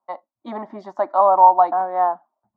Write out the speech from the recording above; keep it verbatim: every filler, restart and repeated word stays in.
even if he's just like a little like oh yeah